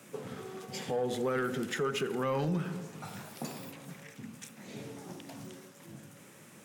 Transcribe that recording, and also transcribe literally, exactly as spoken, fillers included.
Paul's letter to the church at Rome.